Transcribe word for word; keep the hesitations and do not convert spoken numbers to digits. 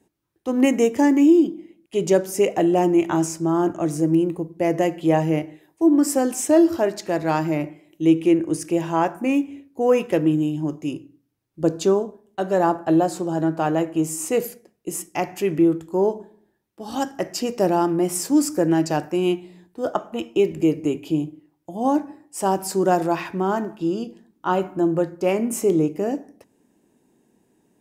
तुमने देखा नहीं कि जब से अल्लाह ने आसमान और ज़मीन को पैदा किया है वो मुसलसल खर्च कर रहा है, लेकिन उसके हाथ में कोई कमी नहीं होती। बच्चों, अगर आप अल्लाह सुब्हानहू तआला की सिफ़त, इस एट्रीब्यूट को बहुत अच्छी तरह महसूस करना चाहते हैं तो अपने इर्द गिर्द देखें और साथ सूरह रहमान की आयत नंबर टेन से लेकर